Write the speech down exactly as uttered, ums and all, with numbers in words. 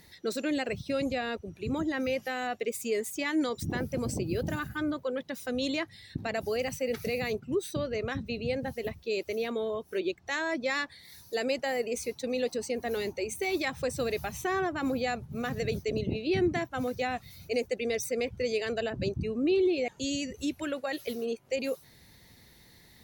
Nosotros en la región ya cumplimos la meta presidencial, no obstante hemos seguido trabajando con nuestras familias para poder hacer entrega incluso de más viviendas de las que teníamos proyectadas. Ya la meta de dieciocho mil ochocientos noventa y seis ya fue sobrepasada, vamos ya más de veinte mil viviendas, vamos ya en este primer semestre llegando a las veintiún mil y, y, y por lo cual el Ministerio